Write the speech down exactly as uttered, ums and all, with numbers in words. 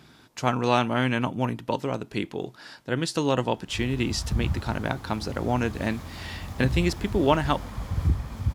try and rely on my own and not wanting to bother other people, that I missed a lot of opportunities to meet the kind of outcomes that I wanted. And and the thing is, people want to help